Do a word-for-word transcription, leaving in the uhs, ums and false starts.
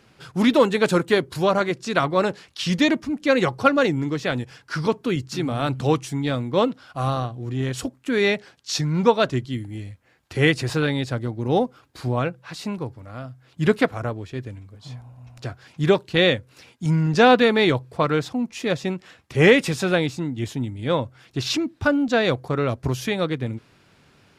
우리도 언젠가 저렇게 부활하겠지라고 하는 기대를 품게 하는 역할만 있는 것이 아니에요. 그것도 있지만 더 중요한 건 아, 우리의 속죄의 증거가 되기 위해 대제사장의 자격으로 부활하신 거구나. 이렇게 바라보셔야 되는 거죠. 어... 자, 이렇게 인자됨의 역할을 성취하신 대제사장이신 예수님이요, 이제 심판자의 역할을 앞으로 수행하게 되는